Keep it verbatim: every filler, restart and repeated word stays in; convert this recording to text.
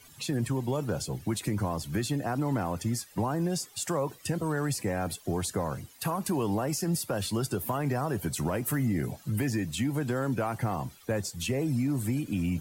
into a blood vessel, which can cause vision abnormalities, blindness, stroke, temporary scabs, or scarring. Talk to a licensed specialist to find out if it's right for you. Visit Juvederm dot com. That's J U V E